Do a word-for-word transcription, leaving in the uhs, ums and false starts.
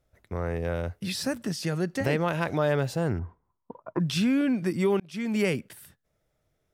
My uh, you said this the other day. They might hack my M S N. June, the, you're on June the eighth.